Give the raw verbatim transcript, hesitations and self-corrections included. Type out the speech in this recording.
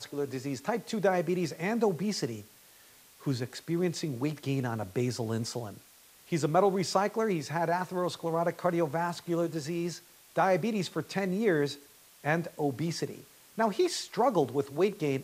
cardiovascular disease, type two diabetes, and obesity, who's experiencing weight gain on a basal insulin. He's a metal recycler. He's had atherosclerotic cardiovascular disease, diabetes for ten years, and obesity. Now, he struggled with weight gain